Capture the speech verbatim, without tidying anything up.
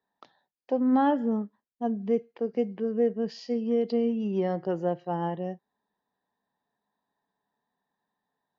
Tommaso ha detto che dovevo scegliere io cosa fare.